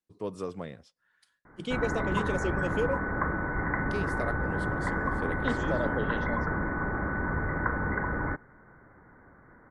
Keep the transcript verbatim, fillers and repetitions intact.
todas as manhãs. E quem vai estar com a gente na segunda-feira? Quem estará conosco na segunda-feira? Quem estará com a gente na segunda-feira?